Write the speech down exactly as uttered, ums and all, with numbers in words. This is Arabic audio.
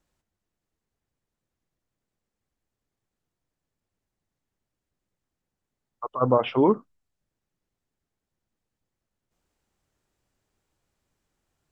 أربع شهور.